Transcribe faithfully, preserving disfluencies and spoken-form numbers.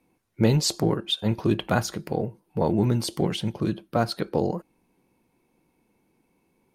Men's sports include basketball, while women's sports include basketball.